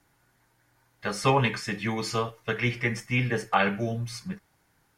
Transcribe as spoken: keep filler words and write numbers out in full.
Der Sonic Seducer verglich den Stil des Albums mit